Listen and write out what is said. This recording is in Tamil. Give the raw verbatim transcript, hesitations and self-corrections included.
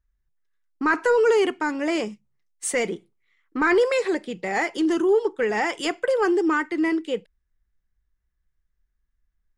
மற்றவங்களும் இருப்பாங்களே. சரி, மணிமேகலை கிட்ட இந்த ரூமுக்குள்ள எப்படி வந்து மாட்டினன்னு கேட்டு